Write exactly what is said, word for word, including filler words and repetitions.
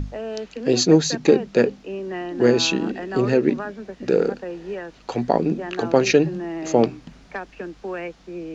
It's no secret that where she inherits the compound, compunction form.